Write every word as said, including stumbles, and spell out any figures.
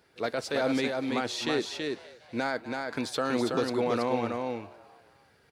Like I say, like I, I make, say I make my, my shit, shit not not concerned, concerned with what's, with going, what's on. going on.